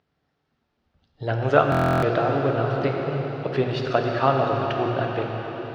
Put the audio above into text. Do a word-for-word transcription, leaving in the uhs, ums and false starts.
Langsam sollten wir darüber nachdenken, ob wir nicht radikalere Methoden anwenden.